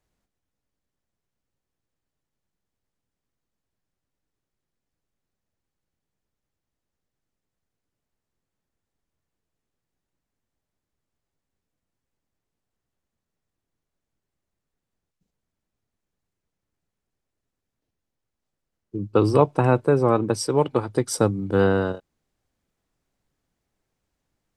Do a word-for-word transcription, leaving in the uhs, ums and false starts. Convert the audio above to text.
بالظبط هتزعل، بس برضه هتكسب.